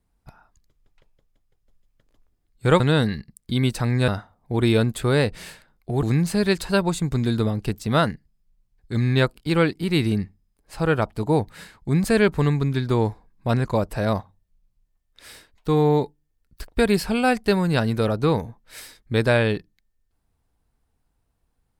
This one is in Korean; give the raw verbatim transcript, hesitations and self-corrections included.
여러분은 이미 작년, 올해 연초에 올 운세를 찾아보신 분들도 많겠지만 음력 일월 일일인 설을 앞두고 운세를 보는 분들도 많을 것 같아요. 또 특별히 설날 때문이 아니더라도 매달